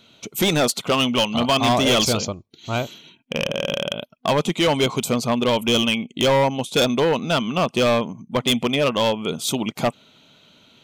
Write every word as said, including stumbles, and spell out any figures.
Fin häst, Crowning Blonde, men ja, vann ja, inte ihjäl sig. Nej. Eh, ja, vad tycker jag om V sjuttiofems andra avdelning? Jag måste ändå nämna att jag varit imponerad av Solkatt.